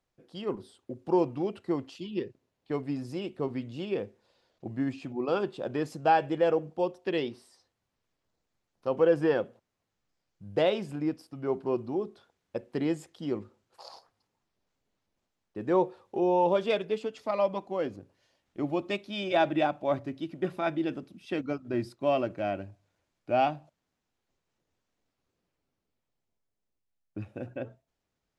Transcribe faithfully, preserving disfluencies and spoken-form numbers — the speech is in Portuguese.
quilos, o produto que eu tinha, que eu visi, que eu vendia, o bioestimulante, a densidade dele era um ponto três. Então, por exemplo, dez litros do meu produto é treze quilos. Entendeu? Ô, Rogério, deixa eu te falar uma coisa. Eu vou ter que abrir a porta aqui, que minha família tá tudo chegando da escola, cara. Tá?